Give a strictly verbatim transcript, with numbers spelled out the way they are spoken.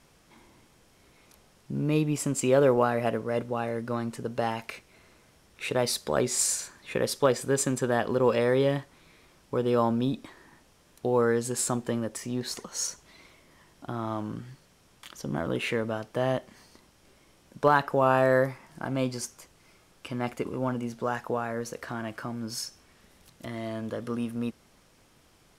Maybe since the other wire had a red wire going to the back, should I splice should I splice this into that little area where they all meet, or is this something that's useless? Um, so I'm not really sure about that. The black wire, I may just connect it with one of these black wires that kind of comes and I believe meet.